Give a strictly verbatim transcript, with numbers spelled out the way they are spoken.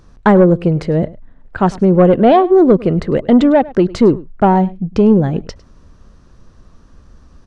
I will look into it. Cost me what it may, I will look into it, and directly, too, by daylight.